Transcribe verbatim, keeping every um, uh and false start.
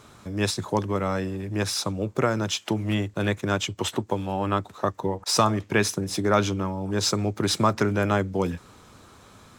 mjesnih odbora i mjesne samouprave. Znači tu mi na neki način postupamo onako kako sami predstavnici građana u mjesnoj samoupravi smatraju da je najbolje.